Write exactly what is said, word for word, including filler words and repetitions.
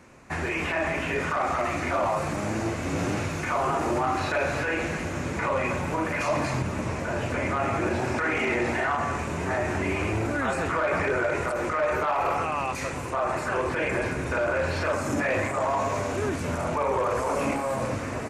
The championship front running cars, car number one seventy, Colin Woodcock, has been running with us for three years now, and the most great, uh, the great love of Cortina, uh, that's a self-prepared car, uh, well worth watching.